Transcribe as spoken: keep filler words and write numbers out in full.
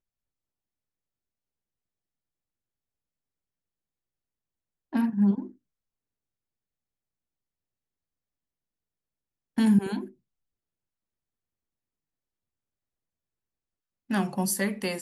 Uhum, uhum. Não, com certeza.